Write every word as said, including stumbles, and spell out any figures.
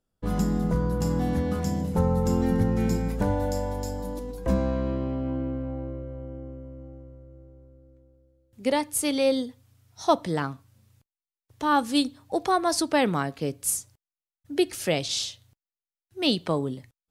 Grazzi lil Hopla, Pavi u Pama Supermarkets, Big Fresh, Maple,